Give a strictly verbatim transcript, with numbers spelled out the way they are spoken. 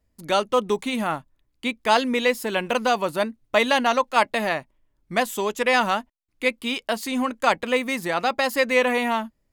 ਗੱਲ ਤੋਂ ਦੁਖੀ ਹਾਂ ਕਿ ਕੱਲ੍ਹ ਮਿਲੇ ਸਿਲੰਡਰ ਦਾ ਵਜ਼ਨ ਪਹਿਲਾਂ ਨਾਲੋਂ ਘੱਟ ਹੈ। ਮੈਂ ਸੋਚ ਰਿਹਾ ਹਾਂ ਕਿ ਕੀ ਅਸੀਂ ਹੁਣ ਘੱਟ ਲਈ ਵੀ ਜ਼ਿਆਦਾ ਪੈਸੇ ਦੇ ਰਹੇ ਹਾਂ।